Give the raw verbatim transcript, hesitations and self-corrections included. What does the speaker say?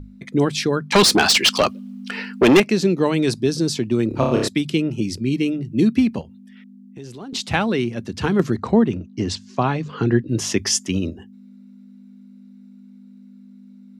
North Shore Toastmasters Club. When Nick isn't growing his business or doing public speaking, he's meeting new people. His lunch tally at the time of recording is five hundred sixteen.